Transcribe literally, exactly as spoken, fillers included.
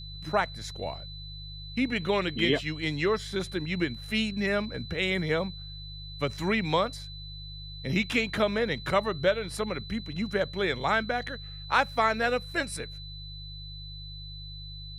practice squad. He been going against yep. you in your system. You've been feeding him and paying him for three months, and he can't come in and cover better than some of the people you've had playing linebacker? I find that offensive.